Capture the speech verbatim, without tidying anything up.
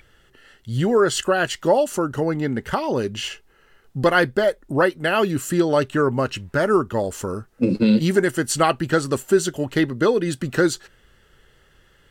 You were a scratch golfer going into college, but I bet right now you feel like you're a much better golfer, mm-hmm. even if it's not because of the physical capabilities, because